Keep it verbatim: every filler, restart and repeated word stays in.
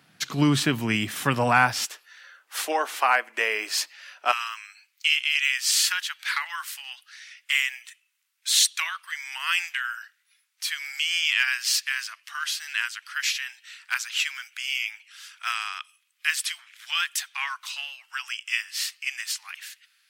exclusively for the last four or five days. Um, it, it is such a powerful and stark reminder to me as as a person, as a Christian, as a human being, uh, as to what our call really is in this life.